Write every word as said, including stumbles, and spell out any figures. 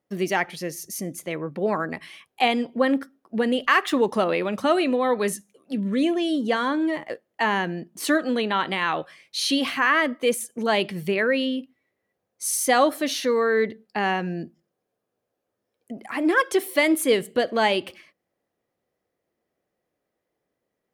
of these actresses since they were born. And when when the actual Chloe, when Chloe Moore was really young, um, certainly not now, she had this like very self-assured, um, not defensive, but like